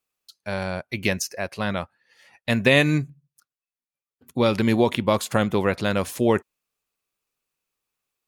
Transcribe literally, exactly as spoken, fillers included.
uh, against Atlanta. And then, well, the Milwaukee Bucks triumphed over Atlanta four